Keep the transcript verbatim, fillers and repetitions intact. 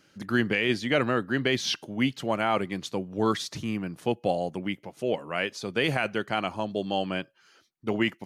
the Green Bay's, you got to remember, Green Bay squeaked one out against the worst team in football the week before, right? So they had their kind of humble moment the week